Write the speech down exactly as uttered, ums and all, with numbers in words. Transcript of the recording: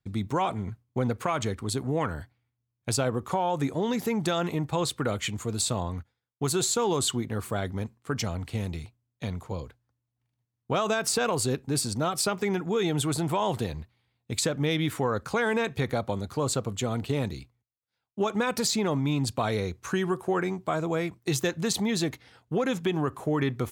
to be Broughton when the project was at Warner. As I recall, the only thing done in post-production for the song was a solo sweetener fragment for John Candy." End quote. Well, that settles it. This is not something that Williams was involved in, except maybe for a clarinet pickup on the close-up of John Candy. What Matt DeCino means by a pre-recording, by the way, is that this music would have been recorded before